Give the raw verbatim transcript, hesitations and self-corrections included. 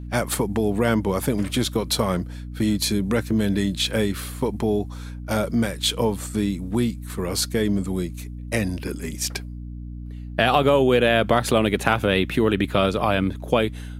at Football Ramble. I think we've just got time for you to recommend each a football uh, match of the week for us, game of the week end at least. Uh, I'll go with uh, Barcelona Getafe purely because I am quite